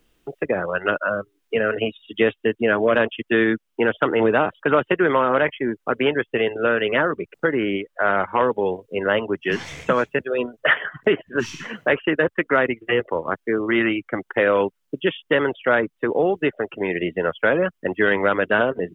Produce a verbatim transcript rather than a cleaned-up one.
months ago, and um, you know, and he suggested, you know, why don't you do, you know, something with us? Because I said to him, I would actually, I'd be interested in learning Arabic. Pretty uh, horrible in languages. So I said to him, actually, that's a great example. I feel really compelled to just demonstrate to all different communities in Australia. And during Ramadan, there's